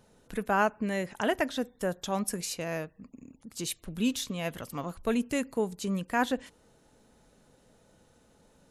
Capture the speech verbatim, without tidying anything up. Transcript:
prywatnych, ale także toczących się gdzieś publicznie, w rozmowach polityków, dziennikarzy.